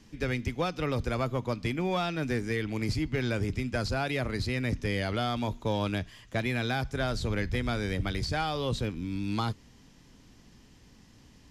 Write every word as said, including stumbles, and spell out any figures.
veinte veinticuatro los trabajos continúan desde el municipio en las distintas áreas. Recién este, hablábamos con Karina Lastra sobre el tema de desmalizados, más